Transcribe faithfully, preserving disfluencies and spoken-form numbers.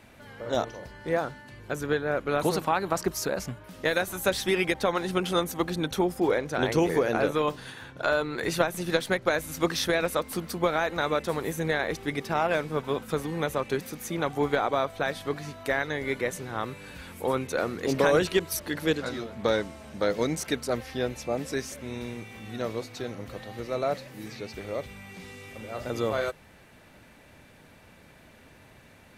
Ja. Ja. Also wir belassen. Große Frage, was gibt's zu essen? Ja, das ist das Schwierige. Tom und ich wünschen uns wirklich eine Tofu-Ente. Eine Tofu-Ente. Also ähm, ich weiß nicht, wie das schmeckt, weil es ist wirklich schwer, das auch zuzubereiten. Aber Tom und ich sind ja echt Vegetarier und wir versuchen das auch durchzuziehen, obwohl wir aber Fleisch wirklich gerne gegessen haben. Und, ähm, ich und bei kann euch gibt's gequälte Tiere? Also bei, bei uns gibt's am vierundzwanzigsten Wiener Würstchen und Kartoffelsalat, wie sich das gehört. Am ersten also Feier